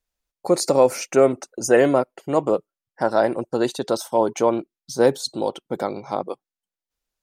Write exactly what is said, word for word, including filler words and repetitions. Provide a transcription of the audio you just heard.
Kurz darauf stürmt Selma Knobbe herein und berichtet, dass Frau John Selbstmord begangen habe.